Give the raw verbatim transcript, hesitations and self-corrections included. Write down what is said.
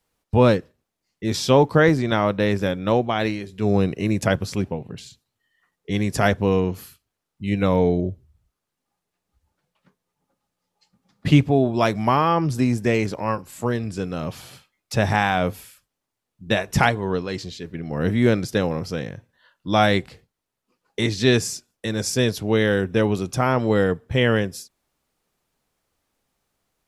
But it's so crazy nowadays that nobody is doing any type of sleepovers, any type of, you know, people like moms these days aren't friends enough to have that type of relationship anymore. If you understand what I'm saying, like, it's just in a sense where there was a time where parents